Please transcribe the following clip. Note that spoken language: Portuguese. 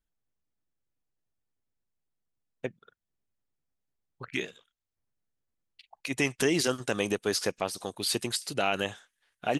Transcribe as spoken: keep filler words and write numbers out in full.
É porque, porque tem três anos também depois que você passa do concurso, você tem que estudar, né?